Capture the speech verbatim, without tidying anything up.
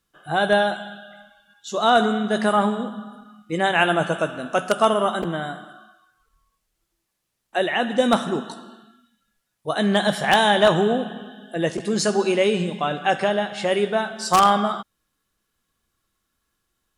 هذا سؤال ذكره بناء على ما تقدم. قد تقرر أن العبد مخلوق، وأن أفعاله التي تنسب إليه يقال أكل، شرب، صام،